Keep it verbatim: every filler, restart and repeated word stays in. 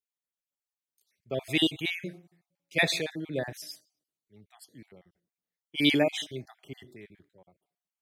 De a végén keserű lesz, mint az üröm. Éles, mint a kétélű kard.